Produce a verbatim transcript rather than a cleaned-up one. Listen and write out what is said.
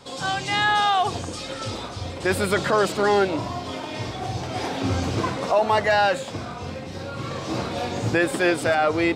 Oh no! This is a cursed run. Oh my gosh. This is how we